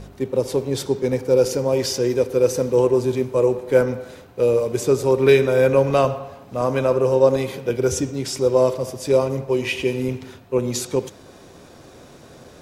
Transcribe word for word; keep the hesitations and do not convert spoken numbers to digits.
ty pracovní skupiny, které se mají sejít a které jsem dohodl s Jiřím Paroubkem, aby se shodly nejenom na námi navrhovaných degresivních slevách na sociálním pojištění pro nízko